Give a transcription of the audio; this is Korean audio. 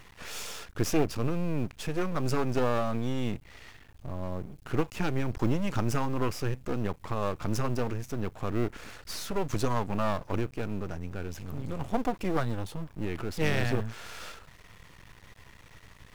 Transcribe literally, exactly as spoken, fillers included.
글쎄요, 저는 최재형 감사원장이 어, 그렇게 하면 본인이 감사원으로서 했던 역할, 감사원장으로 했던 역할을 스스로 부정하거나 어렵게 하는 것 아닌가 이런 생각입니다. 이건 헌법기관이라서. 예, 그렇습니다. 예. 그래서